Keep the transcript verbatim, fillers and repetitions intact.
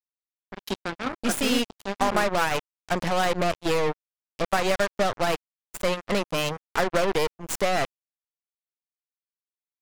You see, all my life, until I met you, if I ever felt like saying anything, I wrote it instead.